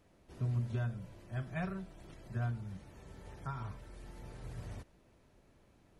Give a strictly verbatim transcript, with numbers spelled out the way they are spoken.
kemudian M R dan K A.